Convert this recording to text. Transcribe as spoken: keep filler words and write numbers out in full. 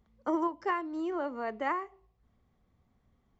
лука милого да